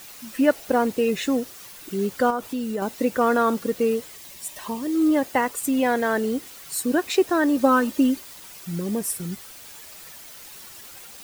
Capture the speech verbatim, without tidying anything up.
व्यप्रान्तेषु एकाकी यात्रिकाणां कृते स्थानीय ट्याक्सीयानानि सुरक्षितानि वा इति मम सं